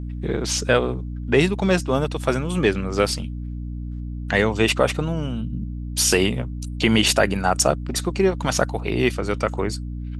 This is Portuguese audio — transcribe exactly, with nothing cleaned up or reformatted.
Eu, eu- desde o começo do ano eu tô fazendo os mesmos, assim. Aí eu vejo que eu acho que eu não sei, eu fiquei meio estagnado, sabe? Por isso que eu queria começar a correr, fazer outra coisa.